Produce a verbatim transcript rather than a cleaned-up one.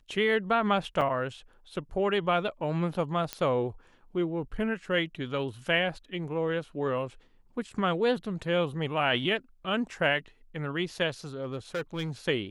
Cheered by my stars, supported by the omens of my soul, we will penetrate to those vast and glorious worlds which my wisdom tells me lie yet untracked in the recesses of the circling sea.